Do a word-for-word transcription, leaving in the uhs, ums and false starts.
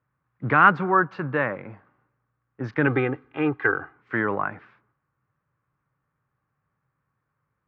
God's word today is going to be an anchor for your life.